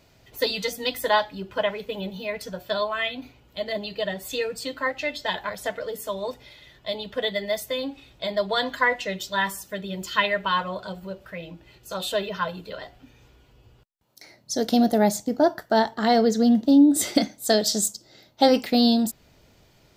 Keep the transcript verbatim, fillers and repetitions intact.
So you just mix it up, you put everything in here to the fill line, and then you get a C O two cartridge that are separately sold, and you put it in this thing, and the one cartridge lasts for the entire bottle of whipped cream. So I'll show you how you do it. So it came with a recipe book, but I always wing things, so it's just heavy creams.